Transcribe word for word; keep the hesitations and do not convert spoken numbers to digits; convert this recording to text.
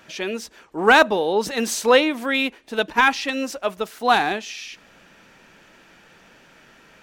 rebels in slavery to the passions of the flesh,